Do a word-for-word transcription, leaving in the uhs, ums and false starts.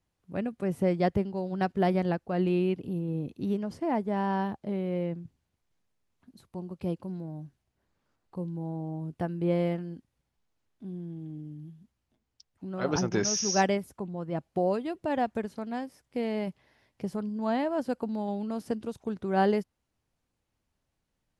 Bueno, pues eh, ya tengo una playa en la cual ir y, y no sé, allá eh, supongo que hay como, como también mm, Hay uno- algunos bastantes. lugares como de apoyo para personas que, que son nuevas o como unos centros culturales.